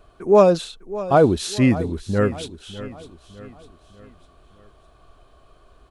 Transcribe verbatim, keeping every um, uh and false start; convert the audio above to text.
It was. I was seething with nervousness.